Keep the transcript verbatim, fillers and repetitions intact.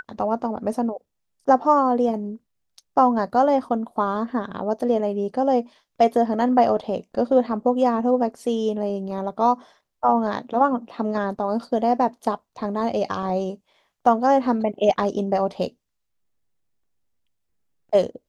ตองว่าตองแบบไม่สนุกแล้วพอเรียนตองอ่ะก็เลยค้นคว้าหาว่าจะเรียนอะไรดีก็เลยไปเจอทางด้านไบโอเทคก็คือทำพวกยาพวกวัคซีนอะไรอย่างเงี้ยแล้วก็ตองอ่ะระหว่างทำงานตองก็คือได้แบบจับทางด้าน เอ ไอ ตองก็เลยทำเป็น เอ ไอ in Biotech เออ